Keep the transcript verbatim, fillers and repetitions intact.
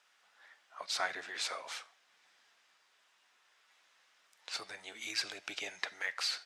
outside of yourself. So then you easily begin to mix